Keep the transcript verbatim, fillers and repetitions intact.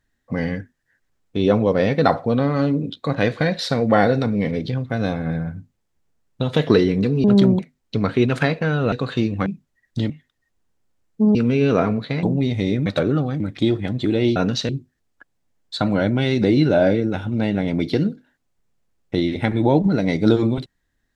mà thì ông vừa vẽ cái độc của nó có thể phát sau ba đến năm ngày chứ không phải là nó phát liền giống như ở Trung Quốc. Ừ. Nhưng mà khi nó phát á, là có khi hoài như, Ừ. như mấy cái loại ong khác cũng nguy hiểm mày tử luôn ấy, mà kêu thì không chịu đi là nó sẽ xong rồi mới để ý lại là hôm nay là ngày mười chín thì hai mươi bốn là ngày cái lương của